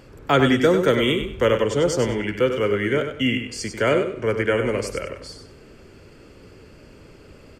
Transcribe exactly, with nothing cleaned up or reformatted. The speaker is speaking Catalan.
Habilitar un camí per a persones amb mobilitat reduïda i, si cal, retirar-ne les terres.